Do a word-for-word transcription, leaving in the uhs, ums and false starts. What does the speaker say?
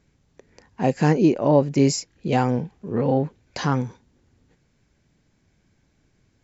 I can't eat all of this Yang Rou Tang